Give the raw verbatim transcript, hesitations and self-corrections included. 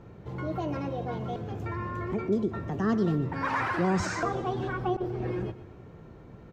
にせんななじゅうごえんで。はい、に尾だったダーディレン。よし。